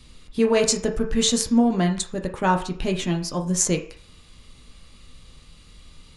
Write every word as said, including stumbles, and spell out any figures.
He awaited the propitious moment with the crafty patience of the sick.